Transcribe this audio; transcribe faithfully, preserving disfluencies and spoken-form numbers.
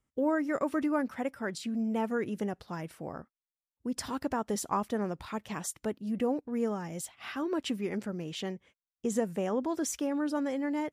Or you're overdue on credit cards you never even applied for. We talk about this often on the podcast, but you don't realize how much of your information is available to scammers on the internet